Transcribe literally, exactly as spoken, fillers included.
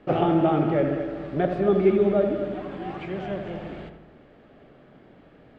खानदान कह लें, मैक्सिमम यही होगा जी।